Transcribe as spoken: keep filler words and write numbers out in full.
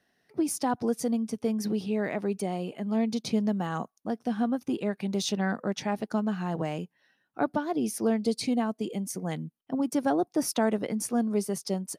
We stop listening to things we hear every day and learn to tune them out, like the hum of the air conditioner or traffic on the highway. Our bodies learn to tune out the insulin, and we develop the start of insulin resistance